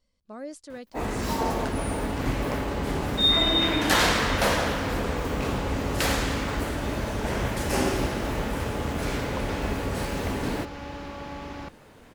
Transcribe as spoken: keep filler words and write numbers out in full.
Various directors.